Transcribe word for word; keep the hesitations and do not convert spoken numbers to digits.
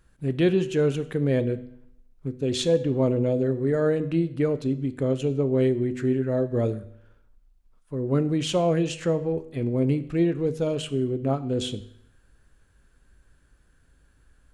They did as Joseph commanded, but they said to one another, "We are indeed guilty because of the way we treated our brother. For when we saw his trouble and when he pleaded with us, we would not listen."